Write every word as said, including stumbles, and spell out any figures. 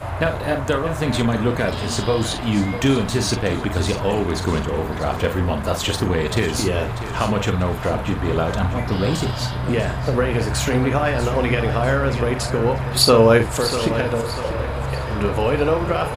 Now, um, there are other things you might look at. I suppose you do anticipate, because you always go into overdraft every month. That's just the way it is. Yeah. How much of an overdraft you'd be allowed and what the rate is. Yeah, the rate is extremely high and only getting higher as rates go up. So I firstly so I don't, to avoid an overdraft.